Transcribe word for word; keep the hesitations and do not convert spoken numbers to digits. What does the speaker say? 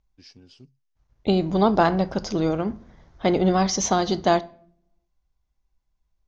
düşünüyorsun? E, buna ben de katılıyorum. Hani üniversite sadece ders